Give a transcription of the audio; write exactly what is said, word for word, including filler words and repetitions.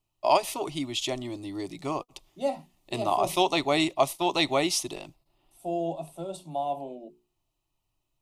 I thought he was genuinely really good Yeah, in yeah. that. I For thought they wa- I thought they wasted him. for a first Marvel